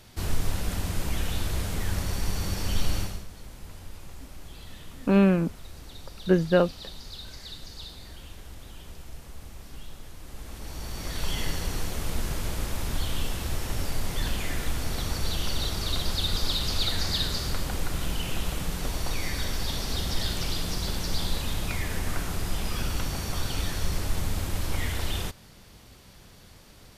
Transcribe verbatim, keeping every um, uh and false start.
إمم، بالضبط.